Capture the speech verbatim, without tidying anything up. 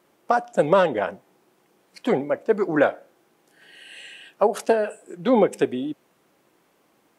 باتن مانغان فتون مكتبي أولى أو أخت دو مكتبي